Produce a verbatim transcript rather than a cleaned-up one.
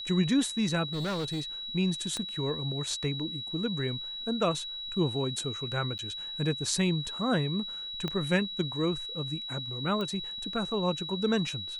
To reduce these abnormalities means to secure a more stable equilibrium, and thus to avoid social damages, and at the same time to prevent the growth of the abnormality to pathological dimensions.